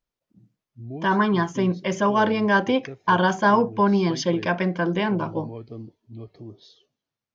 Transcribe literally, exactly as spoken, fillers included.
Tamaina zein ezaugarriengatik arraza hau ponien sailkapen taldean dago.